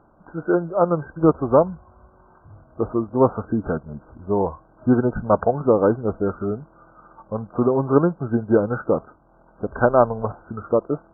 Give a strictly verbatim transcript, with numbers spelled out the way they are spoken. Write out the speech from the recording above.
mit irgendeinem anderen Spieler zusammen. Das, sowas verstehe ich halt nicht. So, hier wenigstens mal Bronze erreichen, das wäre schön. Und zu unserer Linken sehen wir eine Stadt. Ich habe keine Ahnung, was das für eine Stadt ist.